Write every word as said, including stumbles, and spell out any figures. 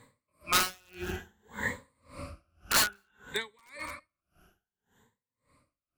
my and the wife